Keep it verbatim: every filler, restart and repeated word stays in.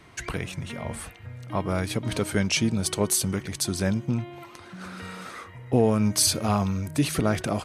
Gespräch nicht auf. Aber ich habe mich dafür entschieden, es trotzdem wirklich zu senden und ähm, dich vielleicht auch